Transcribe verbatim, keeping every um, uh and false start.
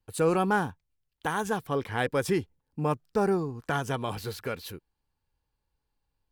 चौरामा ताजा फल खाएपछि म तरोताजा महसुस गर्छु।